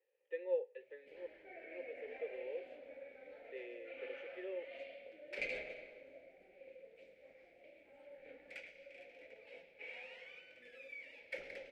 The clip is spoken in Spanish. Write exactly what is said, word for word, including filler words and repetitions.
tengo el mismo, mismo pensamiento que vos, de, pero yo quiero...